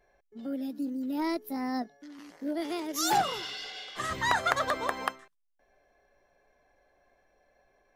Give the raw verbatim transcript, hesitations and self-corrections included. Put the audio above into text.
Buona dimineața!